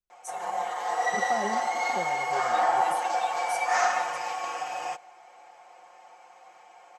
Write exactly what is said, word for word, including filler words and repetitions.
Eu parei na verdade.